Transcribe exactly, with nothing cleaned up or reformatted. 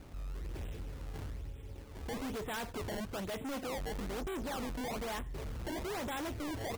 इसी के साथ किसान संगठनों को एक नोटिस जारी किया गया। तलबी अदालत ने